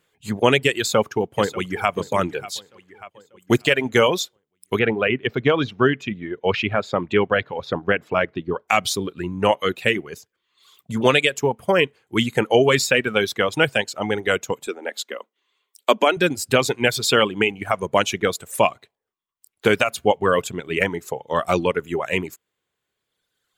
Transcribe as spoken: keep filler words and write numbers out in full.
You want to get yourself to a point where you have abundance. With getting girls or getting laid, if a girl is rude to you or she has some deal breaker or some red flag that you're absolutely not okay with, you want to get to a point where you can always say to those girls, no thanks, I'm going to go talk to the next girl. Abundance doesn't necessarily mean you have a bunch of girls to fuck, though that's what we're ultimately aiming for, or a lot of you are aiming for.